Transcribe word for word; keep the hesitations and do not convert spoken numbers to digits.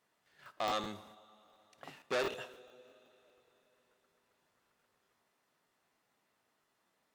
Um, but